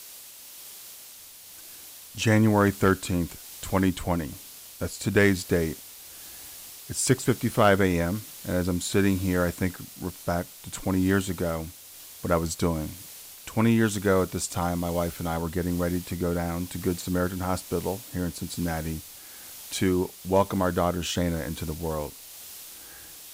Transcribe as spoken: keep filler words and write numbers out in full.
January thirteenth, twenty twenty. That's today's date. It's six fifty-five a.m. and as I'm sitting here, I think back to twenty years ago, what I was doing. twenty years ago at this time, my wife and I were getting ready to go down to Good Samaritan Hospital here in Cincinnati to welcome our daughter Shayna into the world.